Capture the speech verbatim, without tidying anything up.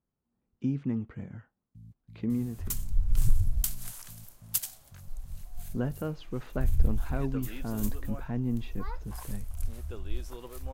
Evening prayer, community. Let us reflect on how we found companionship this day. You hit the leaves a little bit more.